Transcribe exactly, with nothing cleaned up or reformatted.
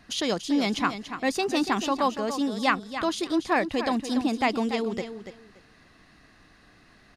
设有晶圆厂，而先前想收购革新一样，都是英特尔推动晶片代工业务的。